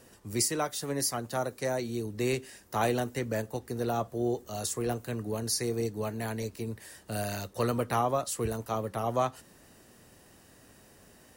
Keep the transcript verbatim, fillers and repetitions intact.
විසි ලක්ෂ වෙනි සංචාරකයා ඊයේ උදේ තායිලන්තයේ බැංකොක් ඉඳලා ආපු ශ්‍රී ලංකන් ගුවන් සේවයේ ගුවන් යානයකින් කොළඹට ආවා, ශ්‍රී ලංකාවට ආවා.